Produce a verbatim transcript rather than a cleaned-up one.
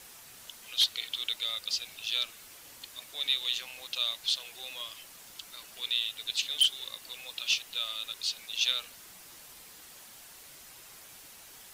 wanda suka hito daga ƙasar Nijar. An kone wajen mota kusan goma, an kone daga cikinsu akwai mota shidda na ƙasar Nijar.